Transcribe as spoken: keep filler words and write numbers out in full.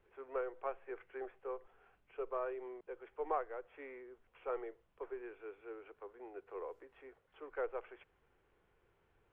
Którzy mają pasję w czymś, to trzeba im jakoś pomagać i przynajmniej powiedzieć, że, że, że powinny to robić. I córka zawsze